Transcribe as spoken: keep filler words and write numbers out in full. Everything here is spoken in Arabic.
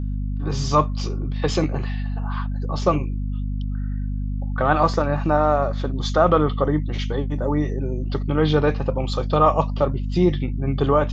بالضبط، بحيث إن الح أصلًا وكمان أصلًا إحنا في المستقبل القريب مش بعيد أوي، التكنولوجيا ديّة هتبقى مسيطرة أكتر بكتير من دلوقتي.